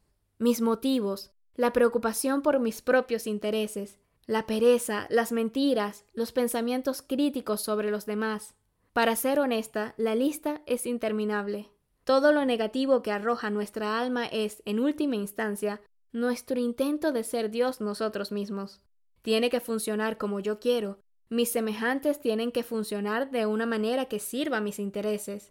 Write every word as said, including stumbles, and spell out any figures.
Mis motivos, la preocupación por mis propios intereses, la pereza, las mentiras, los pensamientos críticos sobre los demás. Para ser honesta, la lista es interminable. Todo lo negativo que arroja nuestra alma es, en última instancia, nuestro intento de ser Dios nosotros mismos. Tiene que funcionar como yo quiero. Mis semejantes tienen que funcionar de una manera que sirva a mis intereses.